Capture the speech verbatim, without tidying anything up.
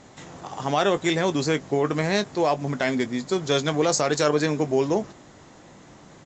हमारे वकील हैं वो दूसरे कोर्ट में हैं, तो आप हमें टाइम दे दीजिए। तो जज ने बोला साढ़े चार बजे उनको बोल दो